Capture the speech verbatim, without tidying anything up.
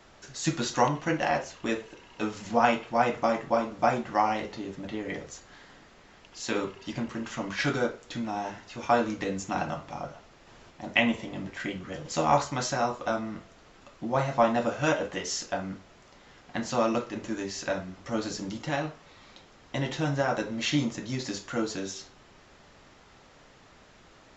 super strong print ads with a wide, wide, wide, wide, wide variety of materials. So you can print from sugar to, to highly dense nylon powder, and anything in between really. So I asked myself, um, why have I never heard of this? Um, and so I looked into this um, process in detail, and it turns out that machines that use this process